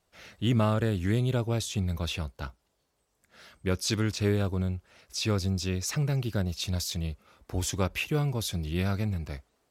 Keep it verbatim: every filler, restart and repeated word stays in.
이 마을의 유행이라고 할 수 있는 것이었다. 몇 집을 제외하고는 지어진 지 상당 기간이 지났으니 보수가 필요한 것은 이해하겠는데